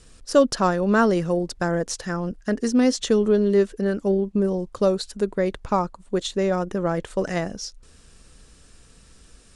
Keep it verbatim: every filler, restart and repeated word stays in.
So Ty O'Malley holds Barrettstown, and Ismay's children live in an old mill close to the great park of which they are the rightful heirs.